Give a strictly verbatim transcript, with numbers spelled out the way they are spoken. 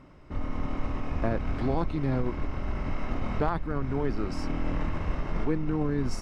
at blocking out background noises, wind noise,